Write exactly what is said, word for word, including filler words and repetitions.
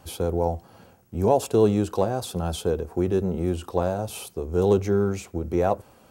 I said, well, you all still use glass? And I said, if we didn't use glass, the villagers would be out.